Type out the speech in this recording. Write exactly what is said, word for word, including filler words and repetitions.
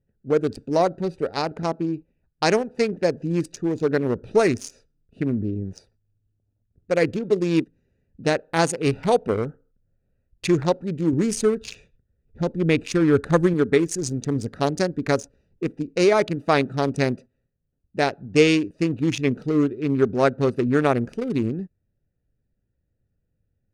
whether it's blog post or ad copy. I don't think that these tools are going to replace human beings, but I do believe that as a helper to help you do research, help you make sure you're covering your bases in terms of content, because if the A I can find content that they think you should include in your blog post that you're not including,